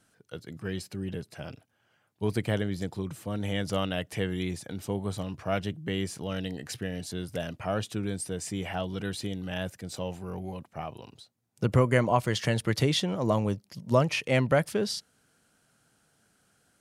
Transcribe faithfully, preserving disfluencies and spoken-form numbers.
That's grades three to ten. Both academies include fun hands-on activities and focus on project-based learning experiences that empower students to see how literacy and math can solve real-world problems. The program offers transportation along with lunch and breakfast.